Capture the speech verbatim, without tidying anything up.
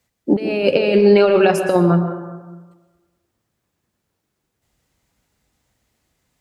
del neuroblastoma.